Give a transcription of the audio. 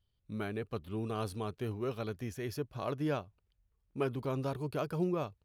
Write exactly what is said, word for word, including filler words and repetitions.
میں نے پتلون آزماتے ہوئے غلطی سے اسے پھاڑ دیا۔ میں دکاندار کو کیا کہوں گا؟